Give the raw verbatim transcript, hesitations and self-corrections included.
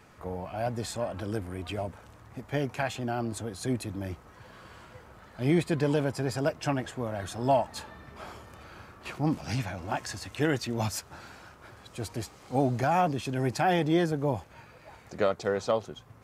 I had this sort of delivery job. It paid cash in hand, so it suited me. I used to deliver to this electronics warehouse a lot. You wouldn't believe how lax the security was. Just this old guard, they should have retired years ago. The guard terror assaulted?